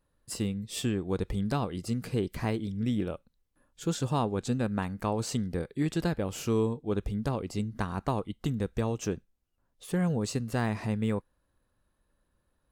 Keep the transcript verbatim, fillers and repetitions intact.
情是我的频道已经可以开盈利了。说实话，我真的蛮高兴的，因为这代表说我的频道已经达到一定的标准。虽然我现在还没有